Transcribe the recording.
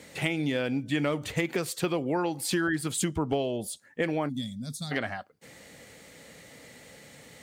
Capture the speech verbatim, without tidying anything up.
Tanya, you know, take us to the World Series of Super Bowls in one game. That's not going to happen.